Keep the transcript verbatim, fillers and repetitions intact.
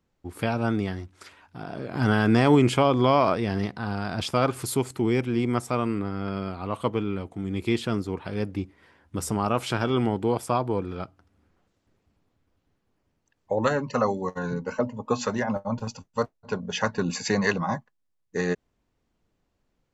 وفعلا يعني آه، انا ناوي ان شاء الله يعني آه، اشتغل في سوفت وير ليه مثلا آه، علاقة بالكوميونيكيشنز والحاجات دي. بس ما اعرفش هل الموضوع صعب ولا لا. والله انت لو دخلت في القصه دي، يعني لو انت استفدت بشهاده السي سي ان اي اللي معاك،